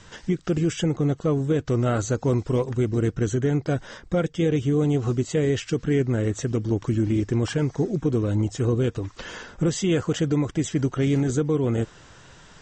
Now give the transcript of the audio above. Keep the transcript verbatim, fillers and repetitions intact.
Віктор Ющенко наклав вето на закон про вибори президента. Партія регіонів обіцяє, що приєднається до блоку Юлії Тимошенко у подоланні цього вето. Росія хоче домогтись від України заборони